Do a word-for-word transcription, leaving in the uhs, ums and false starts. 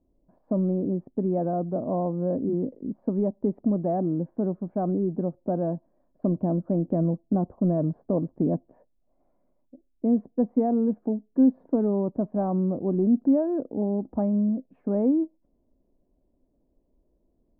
som är inspirerad av i sovjetisk modell för att få fram idrottare som kan skänka nationell stolthet. Det är en speciell fokus för att ta fram olympier och Peng Shuai